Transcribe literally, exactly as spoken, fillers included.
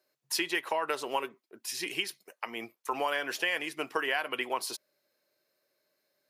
C J Carr doesn't want to – he's – I mean, from what I understand, he's been pretty adamant he wants to